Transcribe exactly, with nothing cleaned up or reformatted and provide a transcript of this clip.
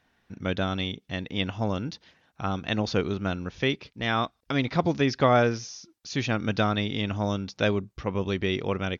Modani and Ian Holland. Um, and also Usman Rafiq. Now, I mean, a couple of these guys, Sushant Modani, Ian Holland, they would probably be automatic